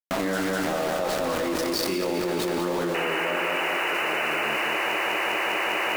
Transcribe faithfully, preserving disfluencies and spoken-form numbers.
here, here, uh, A C, all those are really